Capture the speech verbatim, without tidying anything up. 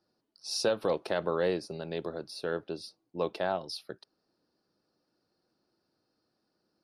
Several cabarets in the neighborhood served as locales for